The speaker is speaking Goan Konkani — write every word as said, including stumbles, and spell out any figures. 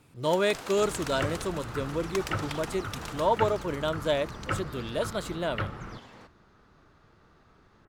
नवे कर सुदारणेचो मध्यमवर्गीय कुटुंबाचेर इतलो बरो परिणाम जायत अशें धल्लेंच नाशिल्लें हावें.